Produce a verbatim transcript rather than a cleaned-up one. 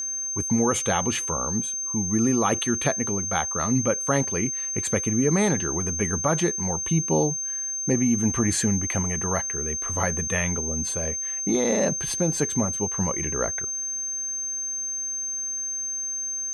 with more established firms who really like your technical background, but frankly, expect you to be a manager with a bigger budget, more people, maybe even pretty soon becoming a director. They provide the dangle and say, yeah, spend six months, we'll promote you to director.